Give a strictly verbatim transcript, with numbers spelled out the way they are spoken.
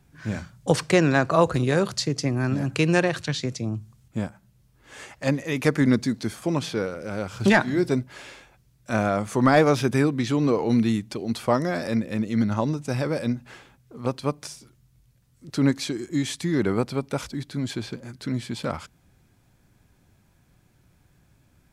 Ja. Of kennelijk ook een jeugdzitting, een, ja. een kinderrechterzitting. Ja. En ik heb u natuurlijk de vonnissen uh, gestuurd. Ja. En uh, voor mij was het heel bijzonder om die te ontvangen en, en in mijn handen te hebben. En wat, wat toen ik ze u stuurde, wat, wat dacht u toen, ze, toen u ze zag?